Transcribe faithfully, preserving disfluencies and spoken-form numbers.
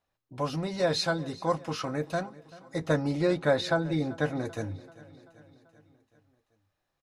Bost mila esaldi korpus honetan eta milioika esaldi interneten.